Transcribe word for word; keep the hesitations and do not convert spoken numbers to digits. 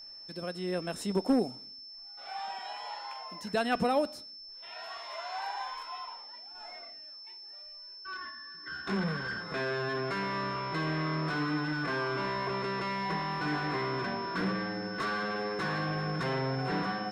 Je devrais dire merci beaucoup. Une petite dernière pour la route.